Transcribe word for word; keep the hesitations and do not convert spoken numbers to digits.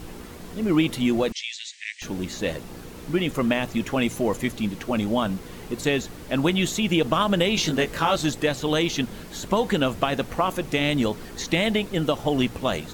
Let me read to you what Jesus actually said. Reading from Matthew twenty-four, fifteen to twenty-one, it says, "And when you see the abomination that causes desolation, spoken of by the prophet Daniel, standing in the holy place,